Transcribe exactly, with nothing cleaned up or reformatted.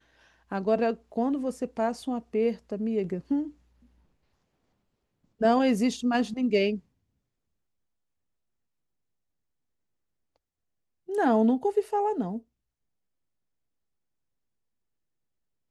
Agora, quando você passa um aperto, amiga, hum, não existe mais ninguém. Não, nunca ouvi falar, não.